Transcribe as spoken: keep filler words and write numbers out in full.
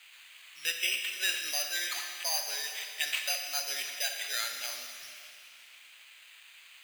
The dates of his mother's, father's, and stepmother's deaths are unknown.